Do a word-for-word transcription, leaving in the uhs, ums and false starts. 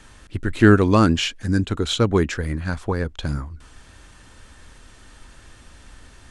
He procured a lunch and then took a subway train halfway uptown.